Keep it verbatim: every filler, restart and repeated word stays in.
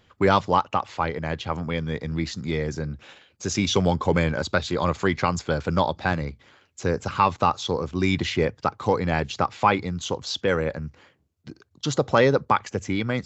we have lacked that fighting edge, haven't we, in the in recent years? And to see someone come in, especially on a free transfer for not a penny, to to have that sort of leadership, that cutting edge, that fighting sort of spirit, and just a player that backs the teammates.